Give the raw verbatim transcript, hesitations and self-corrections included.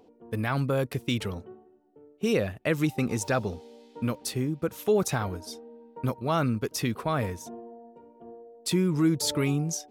the Naumburg Cathedral. Here, everything is double, not two but four towers, not one but two choirs. Two rood screens,